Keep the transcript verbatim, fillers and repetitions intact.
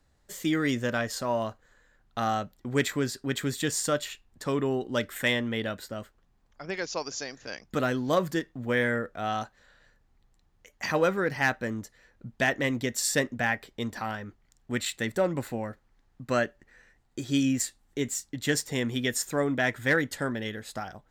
theory that I saw, uh, which was which was just such total like fan made up stuff. I think I saw the same thing. But I loved it where, uh, however it happened, Batman gets sent back in time, which they've done before, but he's it's just him. He gets thrown back very Terminator style.